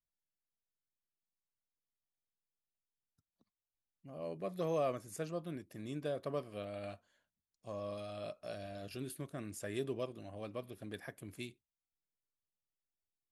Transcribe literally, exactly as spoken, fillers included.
اه برضه هو ما تنساش برضه ان التنين ده يعتبر آه آه آه جون سنو كان سيده برضه، ما هو برضه كان بيتحكم فيه.